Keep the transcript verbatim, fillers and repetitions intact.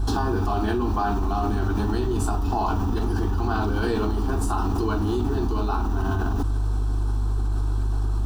ใช่แต่ตอนนี้โรงพยาบาลของเราเนี่ยมันยังไม่มีซัพพอร์ตอย่างอื่นเข้ามาเลยเรามีแค่สามตัวนี้ที่เป็นตัวหลักนะ